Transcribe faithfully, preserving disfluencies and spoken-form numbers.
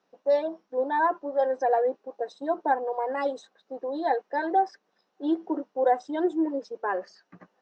Té donava poders a la Diputació per nomenar i substituir alcaldes i corporacions municipals.